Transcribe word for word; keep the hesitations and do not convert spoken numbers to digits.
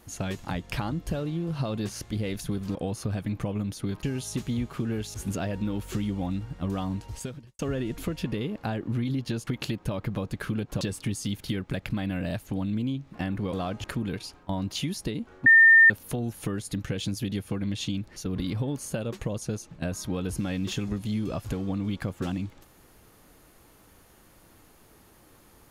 side. I can't tell you how this behaves with also having problems with your C P U coolers, since I had no free one around. So that's already it for today. I really just quickly talk about the cooler top. Just received here Black Miner F one Mini and well, large coolers. On Tuesday, a full first impressions video for the machine, so the whole setup process as well as my initial review after one week of running.